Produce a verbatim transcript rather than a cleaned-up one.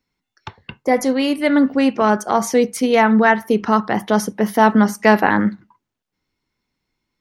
Dydw i ddim yn gwybod os wyt ti am werthu popeth dros y bythefnos gyfan.